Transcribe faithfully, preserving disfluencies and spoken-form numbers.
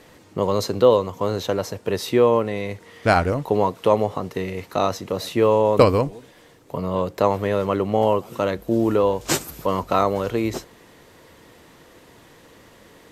nos conocen todos, nos conocen ya las expresiones, claro, cómo actuamos ante cada situación, todo. Cuando estamos medio de mal humor, con cara de culo, cuando nos cagamos de risa.